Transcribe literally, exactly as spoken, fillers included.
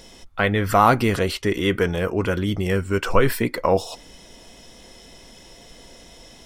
Eine waagerechte Ebene oder Linie wird häufig auch